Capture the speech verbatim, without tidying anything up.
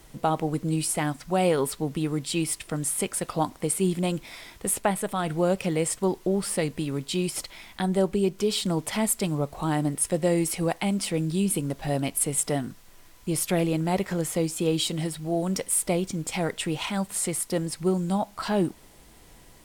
The bubble with New South Wales will be reduced from six o'clock this evening. The specified worker list will also be reduced, and there'll be additional testing requirements for those who are entering using the permit system. The Australian Medical Association has warned state and territory health systems will not cope